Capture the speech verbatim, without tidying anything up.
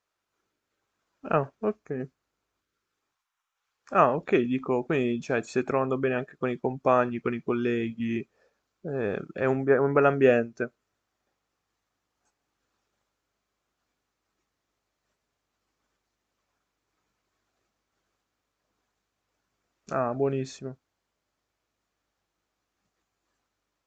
Ah, ok. Ah, ok, dico, quindi cioè, ti stai trovando bene anche con i compagni, con i colleghi, eh, è un, bie- un bel ambiente. Ah, buonissimo.